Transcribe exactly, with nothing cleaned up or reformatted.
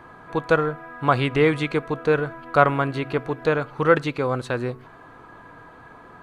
पुत्र महिदेव जी के पुत्र, करमन जी के पुत्र, हुरड़ जी के वंशज।